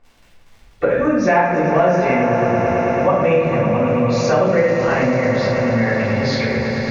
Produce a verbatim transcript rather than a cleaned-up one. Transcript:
But who exactly was Daniel Boone, and what made him one of the most celebrated pioneers in American history?